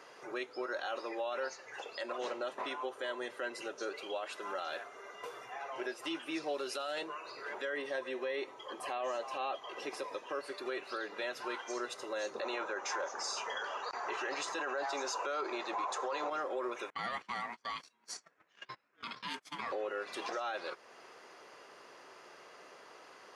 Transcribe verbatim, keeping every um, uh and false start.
wakeboarder out of the water and to hold enough people, family and friends in the boat to watch them ride. With its deep V-hole design, very heavy weight, and tower on top, it kicks up the perfect weight for advanced wakeboarders to land any of their tricks. If you're interested in renting this boat, you need to be twenty-one or older with a older to drive it.